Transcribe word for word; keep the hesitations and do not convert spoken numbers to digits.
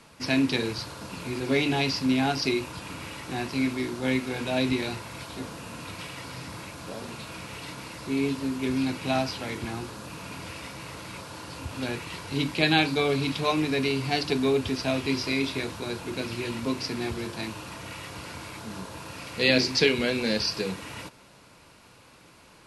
centers. He's a very nice sannyasi, and I think it'd be a very good idea. He is giving a class right now, but he cannot go. He told me that he has to go to Southeast Asia first because he has books and everything. He has two men there still.